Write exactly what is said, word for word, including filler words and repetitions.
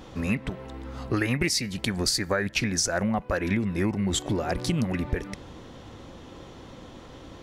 Minto. Lembre-se de que você vai utilizar um aparelho neuromuscular que não lhe pertence.